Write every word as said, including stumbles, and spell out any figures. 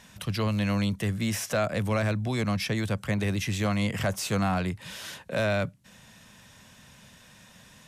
L'altro giorno in un'intervista, e volare al buio non ci aiuta a prendere decisioni razionali. Eh,